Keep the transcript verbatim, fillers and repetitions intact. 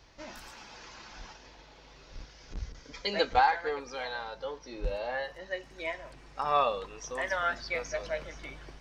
In like the back rooms right now, don't do that. It's like piano. Oh, then so I know, I skipped, that's why I can see.